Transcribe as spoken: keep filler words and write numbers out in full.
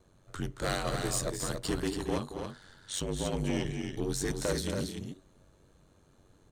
La plupart des sapins québécois sont vendus aux États-Unis,